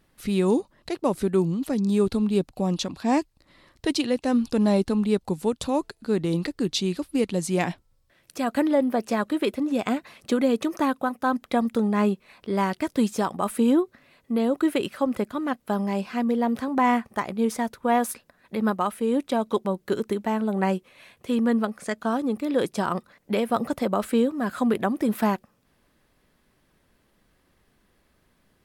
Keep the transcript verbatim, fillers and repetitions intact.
phiếu, cách bỏ phiếu đúng và nhiều thông điệp quan trọng khác. Thưa chị Lê Tâm, tuần này thông điệp của Vote Talk gửi đến các cử tri gốc Việt là gì ạ? Chào Khánh Linh và chào quý vị thính giả. Chủ đề chúng ta quan tâm trong tuần này là các tùy chọn bỏ phiếu. Nếu quý vị không thể có mặt vào ngày hai mươi lăm tháng ba tại New South Wales để mà bỏ phiếu cho cuộc bầu cử tiểu bang lần này, thì mình vẫn sẽ có những cái lựa chọn để vẫn có thể bỏ phiếu mà không bị đóng tiền phạt.